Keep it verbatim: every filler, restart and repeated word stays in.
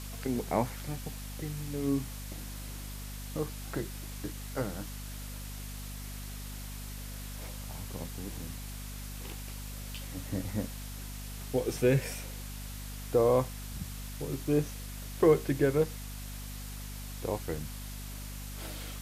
Tunggu auf dulu. Oke. Ah. Aku aku. What's this? Duh. What is this? Throw it together. Dolphin.